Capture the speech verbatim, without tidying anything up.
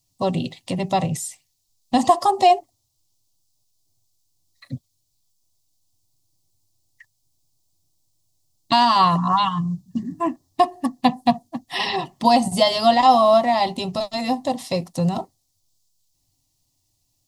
por ir. ¿Qué te parece? ¿No estás contento? Ah, pues ya llegó la hora, el tiempo de Dios es perfecto, ¿no?